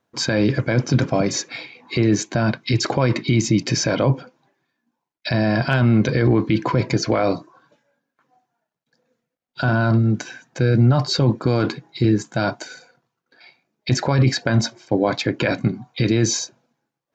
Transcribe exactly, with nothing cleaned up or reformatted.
say about the device is that it's quite easy to set up, uh, and it would be quick as well. And the not so good is that it's quite expensive for what you're getting. It is